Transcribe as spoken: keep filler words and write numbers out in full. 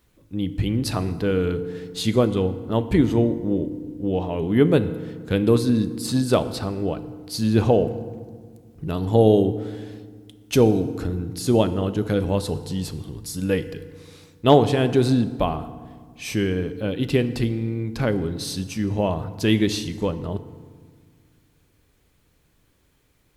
你平常的习惯中，然后譬如说我我好了，我原本可能都是吃早餐完之后，然后就可能吃完，然后就开始滑手机什么什么之类的。然后我现在就是把学呃一天听泰文十句话这一个习惯，然后